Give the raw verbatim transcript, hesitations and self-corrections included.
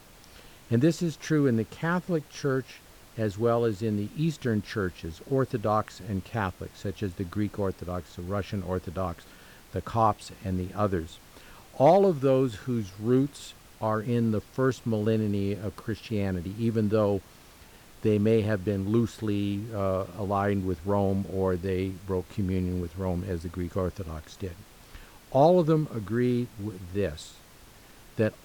And this is true in the Catholic Church as well as in the Eastern churches, Orthodox and Catholic, such as the Greek Orthodox, the Russian Orthodox, the Copts, and the others. All of those whose roots are in the first millennium of Christianity, even though they may have been loosely uh, aligned with Rome, or they broke communion with Rome as the Greek Orthodox did. All of them agree with this, that